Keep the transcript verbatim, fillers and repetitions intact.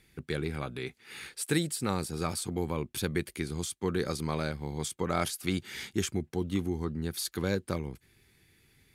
trpěli hlady. Strýc nás zásoboval přebytky z hospody a z malého hospodářství, jež mu podivuhodně vzkvétalo.